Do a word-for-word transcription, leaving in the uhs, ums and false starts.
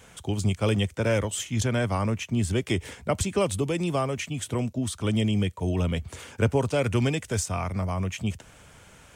Vznikaly některé rozšířené vánoční zvyky, například zdobení vánočních stromků skleněnými koulemi. Reportér Dominik Tesár na vánočních